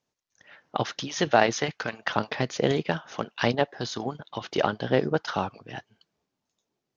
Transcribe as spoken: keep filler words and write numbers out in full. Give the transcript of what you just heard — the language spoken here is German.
Auf diese Weise können Krankheitserreger von einer Person auf die andere übertragen werden.